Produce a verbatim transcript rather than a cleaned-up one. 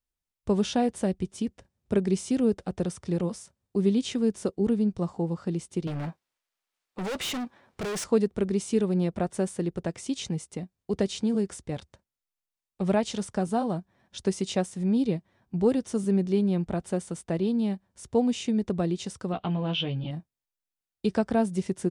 Повышается аппетит, прогрессирует атеросклероз, увеличивается уровень плохого холестерина. В общем, происходит прогрессирование процесса липотоксичности, уточнила эксперт. Врач рассказала, что сейчас в мире борются с замедлением процесса старения с помощью метаболического омоложения. И как раз дефицит